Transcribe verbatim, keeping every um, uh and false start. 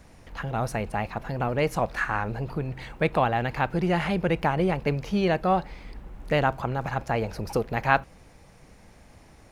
ทางเราใส่ใจครับทางเราได้สอบถามทางคุณไว้ก่อนแล้วนะครับเพื่อที่จะให้บริการได้อย่างเต็มที่แล้วก็ได้รับความน่าประทับใจอย่างสูงสุดนะครับ